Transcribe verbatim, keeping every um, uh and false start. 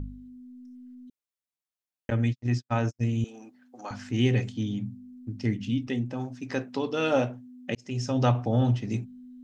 Geralmente eles fazem uma feira que interdita, então fica toda a extensão da ponte ali